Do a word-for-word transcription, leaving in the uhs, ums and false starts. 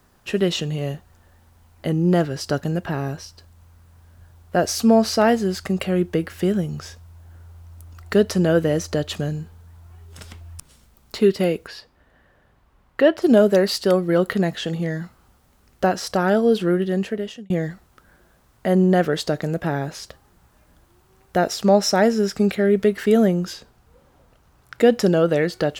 tradition here, and never stuck in the past. That small sizes can carry big feelings. Good to know there's Dutchmen. Two takes. Good to know there's still real connection here. That style is rooted in tradition here, and never stuck in the past. That small sizes can carry big feelings. Good to know there's Dutchmen.